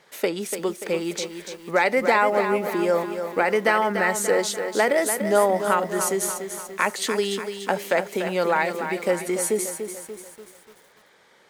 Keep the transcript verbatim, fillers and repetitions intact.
Facebook page. Write it down on Reveal, write it down on message. Let us know how this is actually affecting your life, because this is